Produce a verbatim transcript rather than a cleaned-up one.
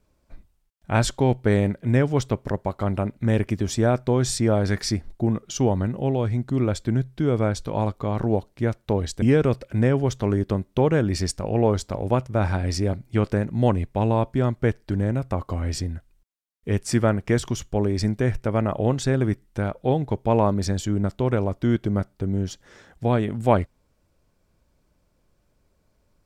S K P:n neuvostopropagandan merkitys jää toissijaiseksi, kun Suomen oloihin kyllästynyt työväestö alkaa ruokkia toisten. Tiedot Neuvostoliiton todellisista oloista ovat vähäisiä, joten moni palaa pian pettyneenä takaisin. Etsivän keskuspoliisin tehtävänä on selvittää, onko palaamisen syynä todella tyytymättömyys vai vai